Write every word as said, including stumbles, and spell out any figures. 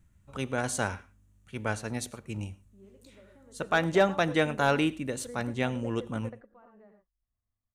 Peribahasa. Peribahasanya seperti ini. Sepanjang-panjang tali tidak sepanjang mulut manusia.